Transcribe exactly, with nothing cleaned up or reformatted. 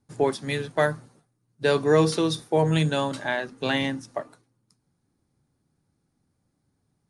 Fort's Amusement Park, Del Grosso's, formerly known as Bland's Park.